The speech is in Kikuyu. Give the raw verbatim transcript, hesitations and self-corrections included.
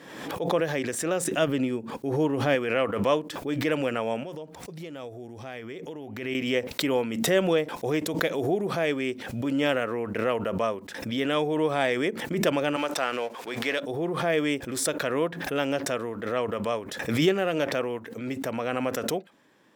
ukore Haile Selassie Avenue Uhuru Highway roundabout wingire mwena wa motho uthie na Uhuru Highway urungireirie kilomita imwe uhituke Uhuru Highway Bunyara Road roundabout thie na Uhuru Highway mita magana matano wingire Uhuru Highway Lusaka Road Lang'ata Road roundabout thie na Lang'ata Road mita magana matatu